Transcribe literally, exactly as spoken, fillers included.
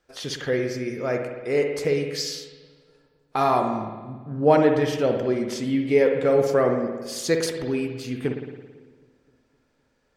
It's just crazy. Like, it takes um, one additional bleed. So you get go from six bleeds you can